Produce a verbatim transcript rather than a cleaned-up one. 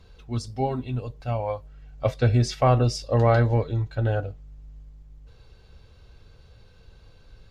was born in Ottawa after his father's arrival in Canada.